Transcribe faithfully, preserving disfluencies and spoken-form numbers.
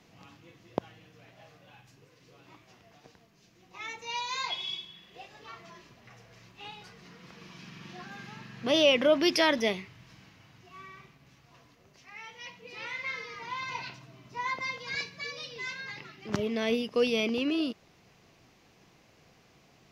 भाई एड्रो भी चार्ज है। भाई ना ही कोई एनिमी।